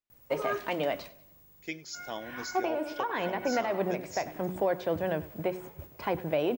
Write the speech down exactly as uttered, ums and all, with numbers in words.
They say. I knew it. Kingstown is I think it's fine. Nothing that I wouldn't expect from four children of this type of age.